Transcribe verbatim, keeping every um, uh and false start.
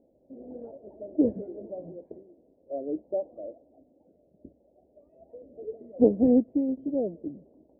Oh, they stopped though. They were chasing him.